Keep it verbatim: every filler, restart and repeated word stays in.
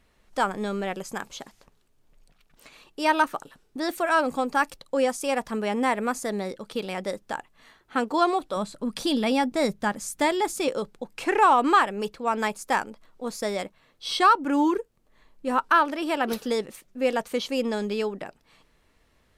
utan nummer eller Snapchat. I alla fall, vi får ögonkontakt och jag ser att han börjar närma sig mig och killen jag dejtar. Han går mot oss och killen jag dejtar ställer sig upp och kramar mitt one night stand och säger "Tja bror!" Jag har aldrig hela mitt liv velat försvinna under jorden.